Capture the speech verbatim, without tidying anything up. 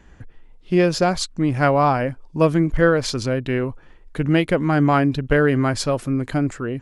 He has asked me how I, loving Paris as I do, could make up my mind to bury myself in the country.